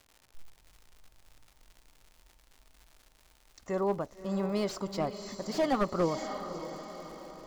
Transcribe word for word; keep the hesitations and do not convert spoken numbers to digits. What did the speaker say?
ты робот и не умеешь скучать отвечай на вопрос